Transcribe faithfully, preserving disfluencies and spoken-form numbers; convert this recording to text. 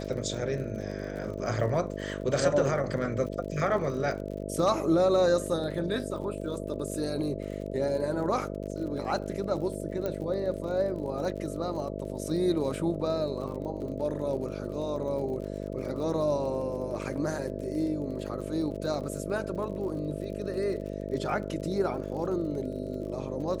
من شهرين آه، الاهرامات، ودخلت اه الهرم كمان. ده دخلت الهرم ولا لا؟ صح. لا لا يا اسطى، انا كان نفسي اخش يا اسطى، بس يعني يعني انا رحت قعدت كده ابص كده شويه فاهم، واركز بقى مع التفاصيل واشوف بقى الاهرامات من بره والحجاره وال- والحجاره حجمها قد ايه ومش عارف ايه وبتاع. بس سمعت برضو ان في كده ايه اشاعات كتير عن حوار ان الاهرامات